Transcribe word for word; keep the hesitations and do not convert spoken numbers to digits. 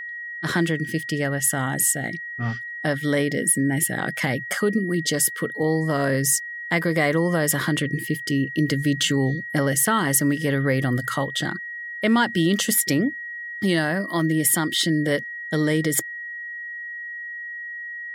one hundred fifty L S Rs, say, oh. of leaders, and they say, okay, couldn't we just put all those, aggregate all those one hundred fifty individual L S Is and we get a read on the culture? It might be interesting, you know, on the assumption that the leaders